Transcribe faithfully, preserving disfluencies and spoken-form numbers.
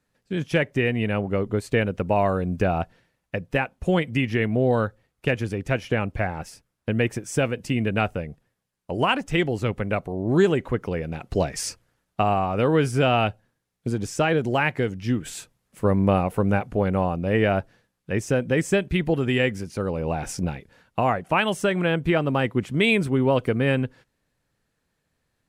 So just checked in, you know, we'll go, go stand at the bar. And uh, at that point, D J Moore catches a touchdown pass and makes it seventeen to nothing. A lot of tables opened up really quickly in that place. Uh, there was uh, was a decided lack of juice from uh, from that point on. They uh, they sent they sent people to the exits early last night. All right, final segment of M P on the mic, which means we welcome in